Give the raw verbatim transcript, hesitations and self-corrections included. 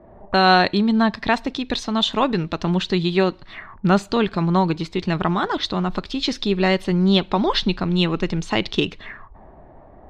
именно как раз-таки персонаж Робин, потому что ее настолько много действительно в романах, что она фактически является не помощником, не вот этим sidekick,